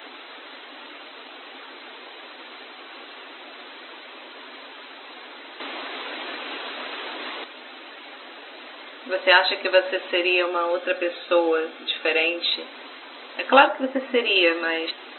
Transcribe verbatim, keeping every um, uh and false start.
Você acha que você seria uma outra pessoa diferente? É claro que você seria, mas